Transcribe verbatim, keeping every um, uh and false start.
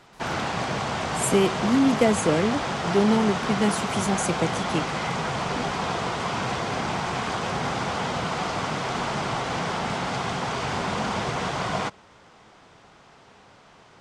C'est l'imidazole donnant le plus d'insuffisance hépatique aiguë.